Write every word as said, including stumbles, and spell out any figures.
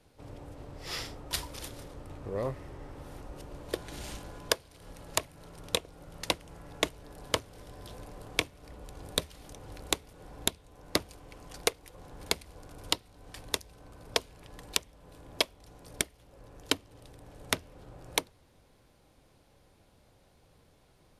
Bra.